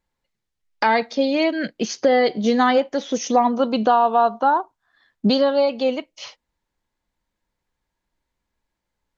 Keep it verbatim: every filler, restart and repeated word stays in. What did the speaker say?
Erkeğin işte cinayetle suçlandığı bir davada bir araya gelip